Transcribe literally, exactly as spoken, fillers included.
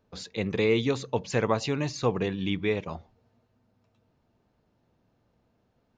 entre ellos observaciones sobre el libero.